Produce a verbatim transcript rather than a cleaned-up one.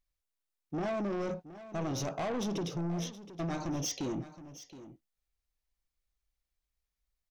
Moarnoar halen se alles út it hús en makken it skjin.